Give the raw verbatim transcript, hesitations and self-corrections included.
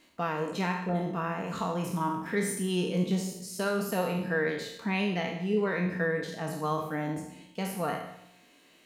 by Jacqueline, by Holly's mom, Christy, and just so, so encouraged, praying that you were encouraged as well, friends. Guess what?